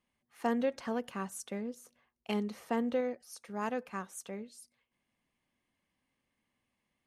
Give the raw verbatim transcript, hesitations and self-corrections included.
Fender Telecasters and Fender Stratocasters